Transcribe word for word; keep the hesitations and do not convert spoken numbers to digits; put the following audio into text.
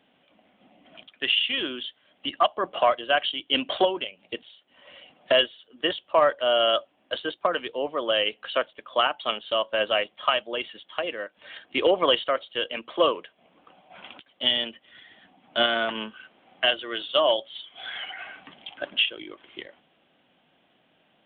the shoes, the upper part is actually imploding. It's as this part, uh, as this part of the overlay starts to collapse on itself as I tie the laces tighter, the overlay starts to implode. And um, as a result, I can show you over here.